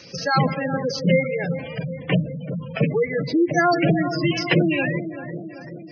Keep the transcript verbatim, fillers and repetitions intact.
south end of the stadium, where your two thousand sixteen